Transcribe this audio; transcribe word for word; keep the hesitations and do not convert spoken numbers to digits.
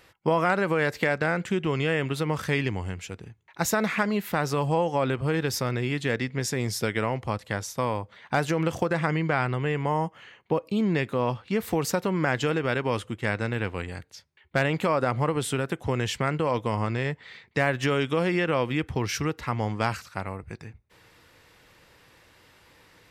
واقعا روایت کردن توی دنیای امروز ما خیلی مهم شده. اصلا همین فضاها و قالب‌های رسانه‌ای جدید مثل اینستاگرام و پادکست‌ها، از جمله خود همین برنامه ما، با این نگاه یه فرصت و مجال برای بازگو کردن روایت، برای اینکه آدم‌ها رو به صورت کنشمند و آگاهانه در جایگاه یه راوی پرشور و تمام وقت قرار بده.